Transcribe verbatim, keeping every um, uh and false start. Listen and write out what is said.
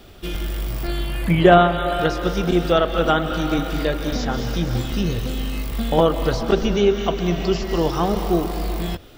पीड़ा बृहस्पति देव द्वारा प्रदान की गई पीड़ा की शांति होती है और बृहस्पति देव अपने दुष्प्रभावों को